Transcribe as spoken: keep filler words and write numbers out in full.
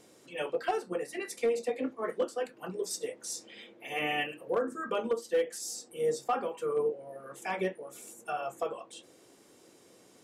You know, because when it's in its case taken apart, it looks like a bundle of sticks. And a word for a bundle of sticks is fagotto, or faggot, or uh, fagot.